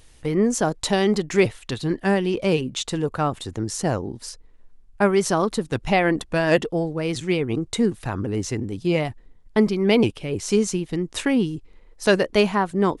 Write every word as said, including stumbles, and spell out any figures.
Dolphins are turned adrift at an early age to look after themselves, a result of the parent bird always rearing two families in the year, and in many cases even three, so that they have not